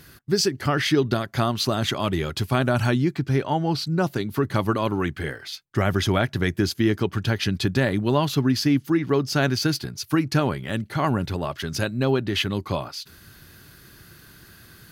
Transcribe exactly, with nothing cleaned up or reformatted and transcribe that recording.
Visit carshield.com slash audio to find out how you could pay almost nothing for covered auto repairs. Drivers who activate this vehicle protection today will also receive free roadside assistance, free towing, and car rental options at no additional cost.